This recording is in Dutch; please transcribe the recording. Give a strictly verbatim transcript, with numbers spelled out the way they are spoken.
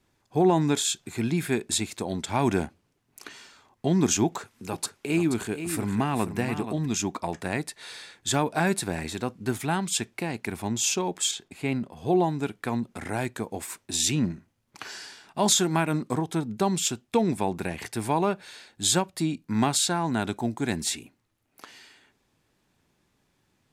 Hollanders gelieven zich te onthouden. Onderzoek, dat eeuwige vermalendijde onderzoek altijd, zou uitwijzen dat de Vlaamse kijker van soaps geen Hollander kan ruiken of zien. Als er maar een Rotterdamse tongval dreigt te vallen, zapt hij massaal naar de concurrentie.